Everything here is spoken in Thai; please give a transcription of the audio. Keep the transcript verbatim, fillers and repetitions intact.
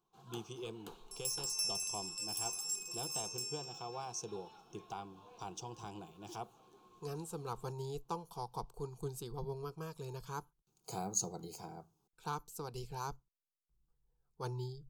บี พี เอ็ม เคส ดอท คอม นะครับแล้วแต่เพื่อนๆนะครับว่าสะดวกติดตามผ่านช่องทางไหนนะครับงั้นสำหรับวันนี้ต้องขอขอบคุณคุณศรีววงศ์มากๆเลยนะครับครับสวัสดีครับครับสวัสดีครับวันนี้